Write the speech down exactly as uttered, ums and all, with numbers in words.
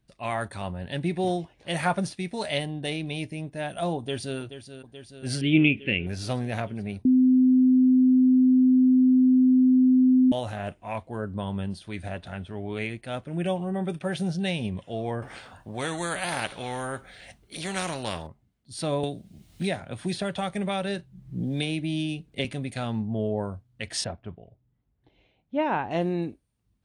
are common, and people, it happens to people, and they may think that, oh, there's a, there's a, there's a, this is a unique thing. This is something that happened to me. We've all had awkward moments. We've had times where we wake up and we don't remember the person's name or where we're at, or you're not alone. So yeah, if we start talking about it, maybe it can become more acceptable. Yeah. And